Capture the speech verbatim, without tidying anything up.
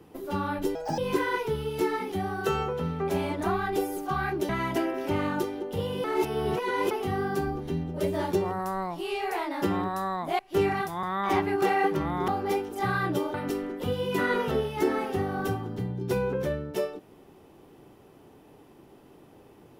Farm, E I E I O, and on his farm he had a cow, E I E I O, with a here and a there, here a everywhere, a old MacDonald, E I E I O.